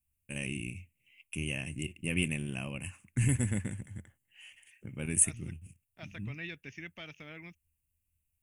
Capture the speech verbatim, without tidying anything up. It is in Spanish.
ahí que ya, ya, ya viene la hora. Me parece hasta, cool. hasta Ujú. con ello te sirve para saber algunos